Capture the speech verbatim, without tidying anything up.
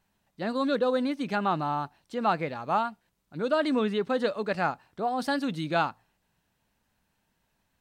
ရန်ကုန်မြို့တော်ဝင်နှင်းစီခမ်းမမှာကျင်းပခဲ့တာပါအမျိုးသားဒီမိုကရေစီအဖွဲ့ချုပ်ဥက္ကဋ္ဌဒေါ်အောင်ဆန်းစုကြည်က